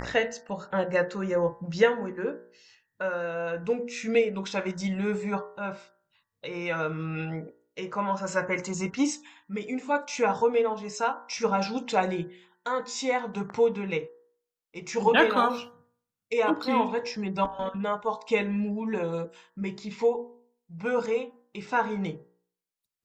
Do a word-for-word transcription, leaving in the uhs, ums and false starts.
prête pour un gâteau yaourt bien moelleux. Euh, donc tu mets, donc je t'avais dit levure, œuf et, euh, et comment ça s'appelle, tes épices. Mais une fois que tu as remélangé ça, tu rajoutes, allez, un tiers de pot de lait. Et tu D'accord. remélanges. Et Ok. après, en vrai, tu mets dans n'importe quel moule, euh, mais qu'il faut beurrer et fariner.